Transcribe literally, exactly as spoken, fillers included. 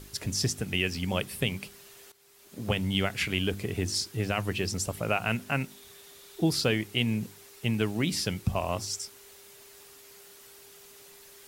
as consistently as you might think when you actually look at his his averages and stuff like that. And and also in in the recent past,